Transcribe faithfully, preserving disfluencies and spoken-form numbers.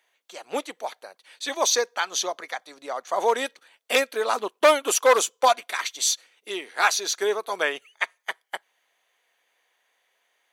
que é muito importante. Se você está no seu aplicativo de áudio favorito, entre lá no Tonho dos Couros Podcasts e já se inscreva também.